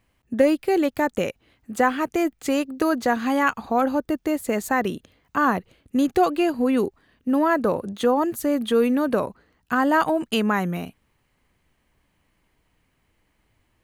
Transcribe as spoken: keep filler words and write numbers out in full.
ᱫᱟᱹᱭᱠᱟᱹ ᱞᱮᱠᱟᱛᱮ, ᱡᱟᱦᱟᱸᱛᱮ ᱪᱮᱠ ᱫᱚ ᱡᱟᱦᱟᱸᱭᱟᱜ ᱦᱚᱲ ᱦᱚᱛᱮᱛᱮ ᱥᱮᱥᱟᱨᱤ ᱟᱨ ᱱᱤᱛᱚᱜ ᱜᱮ ᱦᱩᱭᱩᱜ, ᱱᱚᱣᱟ ᱫᱚ ᱡᱚᱱ ᱥᱮ ᱡᱳᱭᱱᱚ ᱫᱚ ᱟᱞᱟᱚᱢ ᱮᱢᱟᱭ ᱢᱮ ᱾